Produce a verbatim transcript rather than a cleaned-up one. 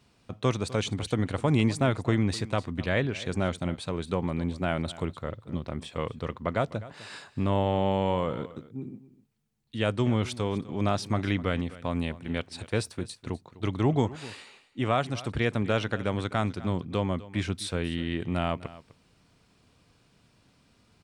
Тоже достаточно простой микрофон. Я не знаю, какой именно сетап у Билли Айлиш. Я знаю, что она писала из дома, но не знаю, насколько, ну, там все дорого-богато. Но я думаю, что у нас могли бы они вполне примерно соответствовать друг, друг другу. И важно, что при этом даже когда музыканты, ну, дома пишутся и на